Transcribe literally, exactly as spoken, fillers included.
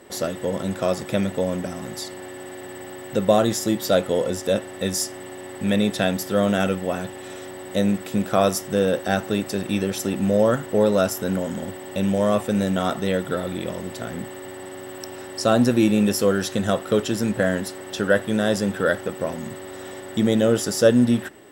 cycle and cause a chemical imbalance. The body's sleep cycle is, is many times thrown out of whack and can cause the athlete to either sleep more or less than normal, and more often than not they are groggy all the time. Signs of eating disorders can help coaches and parents to recognize and correct the problem. You may notice a sudden decrease